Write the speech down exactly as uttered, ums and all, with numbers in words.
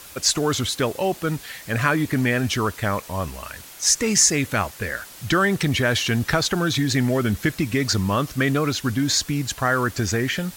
but stores are still open, and how you can manage your account online. Stay safe out there. During congestion, customers using more than fifty gigs a month may notice reduced speeds prioritization.